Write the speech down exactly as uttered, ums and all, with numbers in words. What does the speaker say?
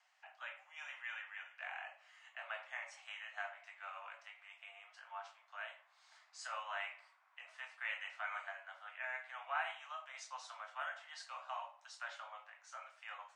like really, really, really bad. And my parents hated having to go and take me to games and watch me play. So like in fifth grade, they finally had enough. Like, Eric, you know, why you love baseball so much? Why don't you just go help the Special Olympics on the field